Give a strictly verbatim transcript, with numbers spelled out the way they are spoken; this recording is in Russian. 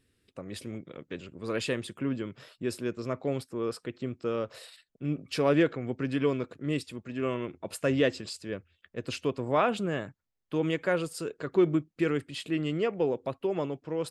там, если мы, опять же, возвращаемся к людям, если это знакомство с каким-то человеком в определенном месте, в определенном обстоятельстве, это что-то важное, то, мне кажется, какое бы первое впечатление не было, потом оно просто